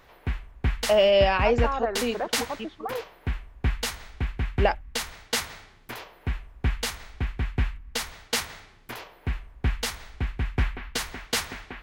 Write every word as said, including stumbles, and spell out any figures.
آه عايزه حتى على تحطي الفراخ نحط تحطي شويه. لا